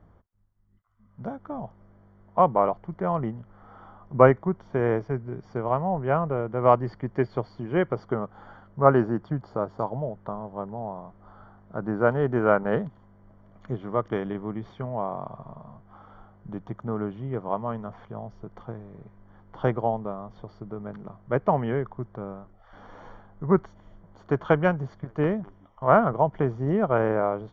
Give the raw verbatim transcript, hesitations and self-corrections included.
D'accord. Ah bah alors tout est en ligne. Bah écoute, c'est c'est- c'est vraiment bien de- d'avoir discuté sur ce sujet parce que moi les études ça, ça remonte hein, vraiment à, à des années et des années et je vois que l'évolution a- des technologies a vraiment une influence très très grande hein, sur ce domaine-là. Bah tant mieux, écoute, euh, écoute, c'était très bien de discuter. Ouais, un grand plaisir et euh,